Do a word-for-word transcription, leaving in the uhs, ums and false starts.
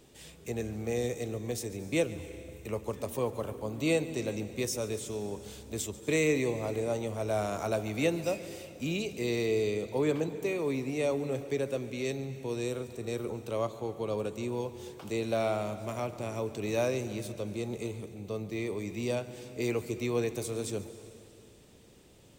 en, el mes, en los meses de invierno, en los cortafuegos correspondientes, la limpieza de, su, de sus predios, aledaños a la, a la vivienda y eh, obviamente hoy día uno espera también poder tener un trabajo colaborativo de las más altas autoridades y eso también es donde hoy día es el objetivo de esta asociación.